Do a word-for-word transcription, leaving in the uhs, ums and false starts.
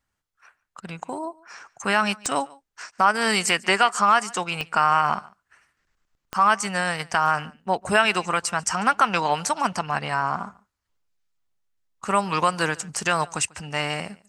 그리고 고양이 쪽, 나는 이제 내가 강아지 쪽이니까 강아지는 일단 뭐 고양이도 그렇지만 장난감류가 엄청 많단 말이야. 그런 물건들을 좀 들여놓고 싶은데